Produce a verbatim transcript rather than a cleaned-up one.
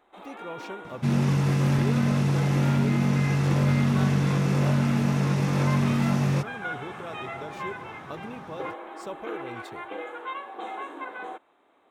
ઋતિક રોશન મલ્હોત્રા દિગ્દર્શિત અગ્નિપથ સફળ રહી છે.